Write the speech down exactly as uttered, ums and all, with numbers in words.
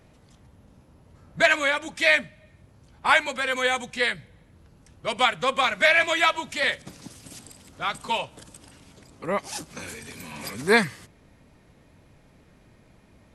Beremo jabuke. Ajmo, beremo jabuke. Dobar, dobar, beremo jabuke. Tako. Dobro, da vidimo ovdje.